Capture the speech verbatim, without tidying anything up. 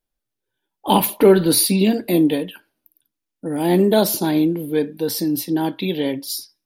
After the season ended, Randa signed with the Cincinnati Reds.